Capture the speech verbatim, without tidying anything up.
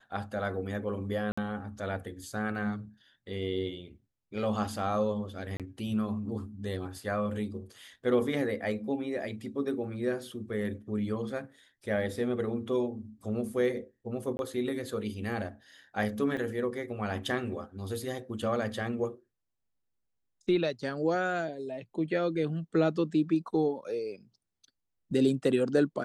hasta la comida colombiana, hasta la texana, eh, los asados argentinos, uf, demasiado rico. Pero fíjate, hay comida, hay tipos de comida súper curiosas que a veces me pregunto cómo fue, cómo fue posible que se originara. A esto me refiero que como a la changua. No sé si has escuchado la changua. Sí, la changua la he escuchado que es un plato típico eh, del interior del país.